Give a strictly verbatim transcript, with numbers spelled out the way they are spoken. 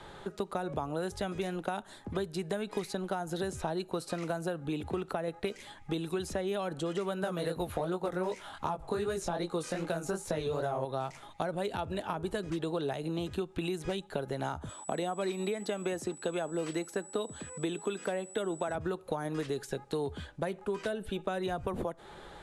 तो कल बांग्लादेश चैंपियन का भाई जितना भी क्वेश्चन का आंसर है सारी क्वेश्चन का आंसर बिल्कुल करेक्ट है, बिल्कुल सही है। और जो जो बंदा मेरे को फॉलो कर रहे हो आपको ही भाई सारी क्वेश्चन का आंसर सही हो रहा होगा। और भाई आपने अभी तक वीडियो को लाइक नहीं किया प्लीज़ भाई कर देना। और यहाँ पर इंडियन चैंपियनशिप का भी आप लोग देख सकते हो बिल्कुल करेक्ट, और ऊपर आप लोग कॉइन भी देख सकते हो। भाई टोटल फीफा यहाँ पर